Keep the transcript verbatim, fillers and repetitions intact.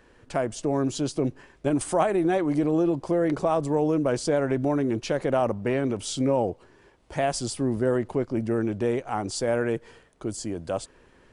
type storm system. Then Friday night we get a little clearing, clouds roll in by Saturday morning, and check it out, a band of snow passes through very quickly during the day on Saturday. Could see a dust.